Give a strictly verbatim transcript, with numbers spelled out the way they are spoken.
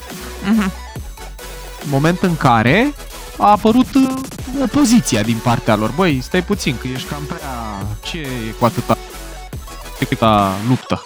Uh-huh. Moment în care a apărut uh, opoziția din partea lor. Băi, stai puțin, că ești cam prea... Ce e cu atâta, atâta luptă?